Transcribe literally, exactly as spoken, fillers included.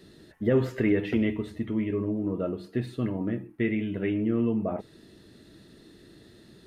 Gli austriaci ne costituirono uno dallo stesso nome per il regno lombardo.